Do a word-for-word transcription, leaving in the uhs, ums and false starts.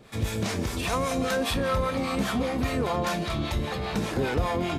Ciągle się o nich mówiło, chylą